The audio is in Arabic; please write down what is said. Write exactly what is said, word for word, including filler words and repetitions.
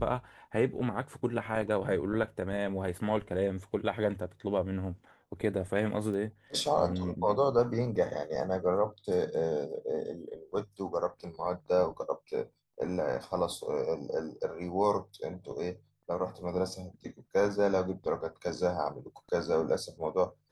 بقى هيبقوا معاك في كل حاجة، وهيقولوا لك تمام، وهيسمعوا الكلام في كل حاجة انت هتطلبها منهم وكده. فاهم قصدي ايه؟ مش على طول يعني الموضوع ده بينجح يعني. أنا جربت آه، آه، ال- الود، وجربت المعدة، وجربت ال- خلاص الريورد. انتوا ايه؟ لو رحت مدرسة هديكوا كذا، لو جبت درجات كذا هعمل لكم كذا. وللأسف موضوع